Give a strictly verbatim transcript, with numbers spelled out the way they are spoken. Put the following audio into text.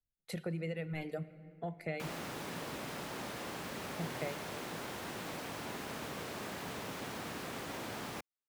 Cerco di vedere meglio. Okay. Okay.